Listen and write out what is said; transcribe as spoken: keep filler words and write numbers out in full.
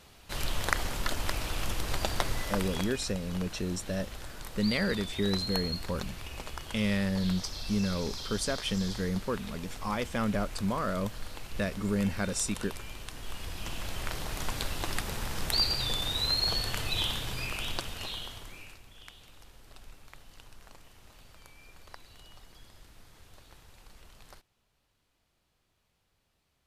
at what you're saying, which is that the narrative here is very important. And, you know, perception is very important. Like, if I found out tomorrow that Grin had a secret...